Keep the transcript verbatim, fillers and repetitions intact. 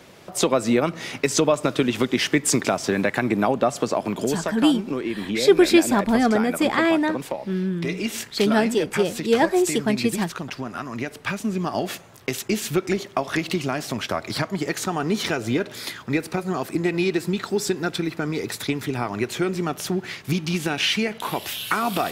zu rasieren, ist sowas natürlich wirklich Spitzenklasse, denn der kann genau das, was auch ein großer kann, nur eben hier in einer etwas kleineren Form. Der ist klein, der passt sich trotzdem den Gesichtskonturen an. Und jetzt passen Sie mal auf, es ist wirklich auch richtig leistungsstark. Ich habe mich extra mal nicht rasiert und jetzt passen Sie mal auf, in der Nähe des Mikros sind natürlich bei mir extrem viel Haare. Und jetzt hören Sie mal zu, wie dieser Scherkopf arbeitet.